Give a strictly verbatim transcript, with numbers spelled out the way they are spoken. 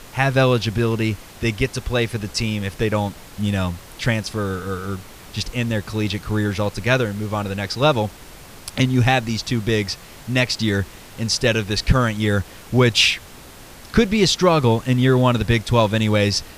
have eligibility. They get to play for the team if they don't, you know, transfer or, or just end their collegiate careers altogether and move on to the next level. And you have these two bigs next year instead of this current year, which could be a struggle in year one of the Big twelve anyways.